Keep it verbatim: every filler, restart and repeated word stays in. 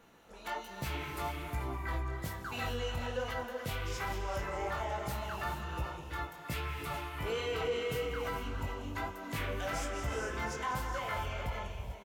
Feeling love so unhappy. Hey, as the birds out there.